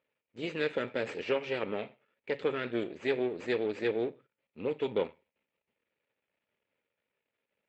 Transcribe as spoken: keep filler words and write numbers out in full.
dix-neuf impasse Georges Herman, quatre-vingt-deux, zéro zéro zéro, Montauban.